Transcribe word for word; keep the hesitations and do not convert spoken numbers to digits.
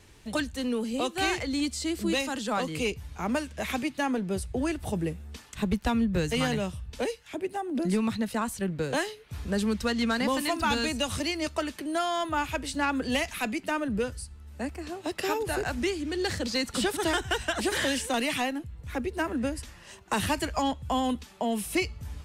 قلت انه هذا اللي يتشاف ويتفرجوا عليه. اوكي عملت حبيت نعمل بوز، وين البروبليم؟ حبيت تعمل بوز اي الوغ اي حبيت نعمل بوز. اليوم احنا في عصر البوز، اي نجم تولي معناها فنانة بوز. فما عباد اخرين يقول لك نو ما حبيتش نعمل، لا حبيت نعمل بوز. هكا هو هكا باهي من الاخر جاتكم. شفتها شفتها صريحه انا حبيت نعمل بوز خاطر اون اون اون في